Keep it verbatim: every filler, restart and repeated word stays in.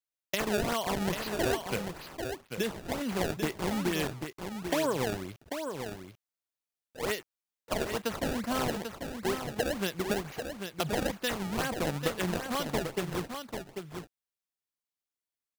And while on the surface, this season that ended poorly, poorly, it, at the same time, it doesn't, because a bad thing happened, but in the context of the context of this